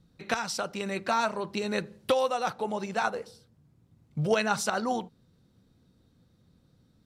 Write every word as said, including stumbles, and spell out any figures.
casa, tiene carro, tiene todas las comodidades, buena salud.